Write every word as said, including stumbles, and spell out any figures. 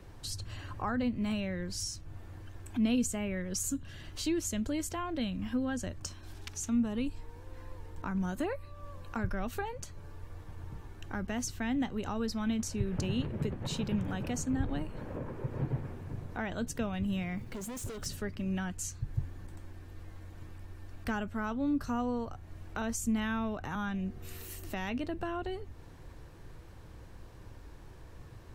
ardent nayers, naysayers. She was simply astounding. Who was it? Somebody? Our mother? Our girlfriend? Our best friend that we always wanted to date, but she didn't like us in that way? Alright, let's go in here, because this looks freaking nuts. Got a problem? Call us now on faggot about it?